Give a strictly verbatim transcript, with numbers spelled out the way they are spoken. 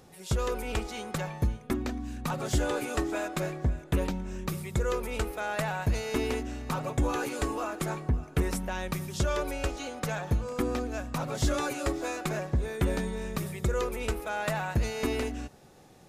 If you show me ginger, I go show you pepper. Yeah. If you throw me fire, eh, I go pour you water. This time if you show me ginger, oh, yeah, I go show you pepper. Yeah, yeah, yeah. If you throw me fire, eh.